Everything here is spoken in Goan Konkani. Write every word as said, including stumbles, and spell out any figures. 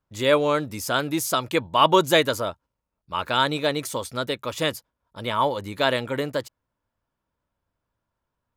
जेवण दिसान दीस सामकें बाबत जायत आसा. म्हाका आनीक आनीक सोंसना तें कशेंच आनी हांव अधिकाऱ्यांकडेन ताची